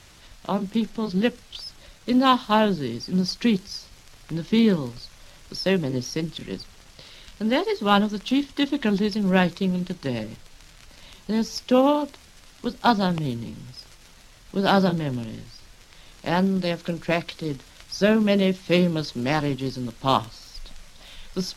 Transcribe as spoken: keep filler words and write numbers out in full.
on people's lips, in their houses, in the streets, in the fields, for so many centuries. And that is one of the chief difficulties in writing in today. It is stored with other meanings, with other memories, and they have contracted so many famous marriages in the past. The